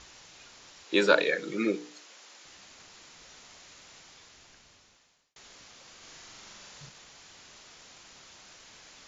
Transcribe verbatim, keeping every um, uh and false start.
يزعق يعني يموت.